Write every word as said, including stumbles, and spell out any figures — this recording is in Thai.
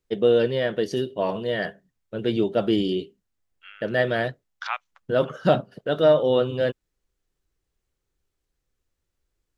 ไอ้เบอร์เนี่ยไปซื้อของเนี่ยมันไปอยู่กระบี่จำได้ไหมครับแล้วก็แล้วก็โอนเงิน